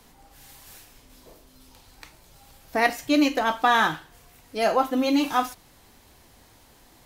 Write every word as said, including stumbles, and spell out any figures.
Fair skin itu apa? Ya, what's the meaning of